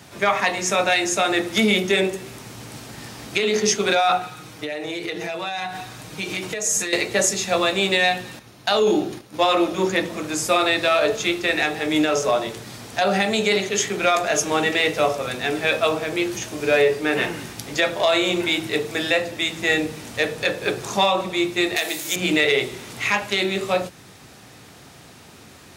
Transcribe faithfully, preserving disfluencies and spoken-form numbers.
في حديثات إنسان بجهتن قال لي خش كبرى يعني الهواء كس كسش هوانينه أو بارودوخة كردستان دا تشيتن أم همي نزاني أو همي قال لي خش كبرى بأزمان ما يتاخذن أم أو همي خش كبرى يتمنى جاب آين بيت بملت بيتن بخاك بيتن أم تجهينه إيه حقي بيخد